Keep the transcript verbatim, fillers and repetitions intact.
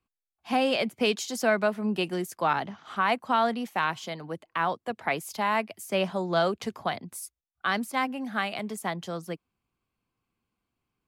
Hey, it's Paige DeSorbo from Giggly Squad. High quality fashion without the price tag. Say hello to Quince. I'm snagging high-end essentials like